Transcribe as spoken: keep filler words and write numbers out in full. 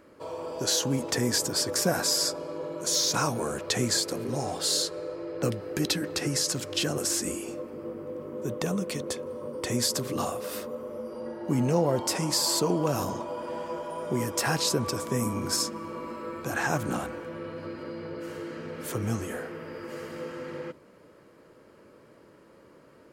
The sweet taste of success, the sour taste of loss, the bitter taste of jealousy, the delicate taste of love. We know our tastes so well, we attach them to things that have none. Familiar.